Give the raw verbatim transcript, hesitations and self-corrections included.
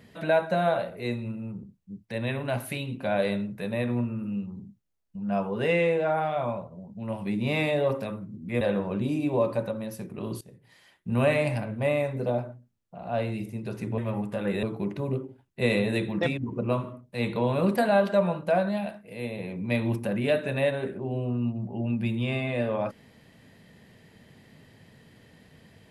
Plata en tener una finca, en tener un, una bodega, unos viñedos, también a los olivos, acá también se produce nuez, almendra, hay distintos tipos, me gusta la idea de cultura, eh, de Te- cultivo, perdón. Eh, como me gusta la alta montaña, eh, me gustaría tener un, un viñedo